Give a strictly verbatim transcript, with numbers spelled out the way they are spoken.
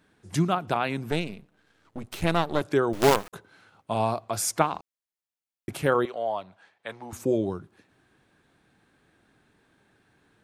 do not die in vain. We cannot let their work uh, stop to carry on and move forward.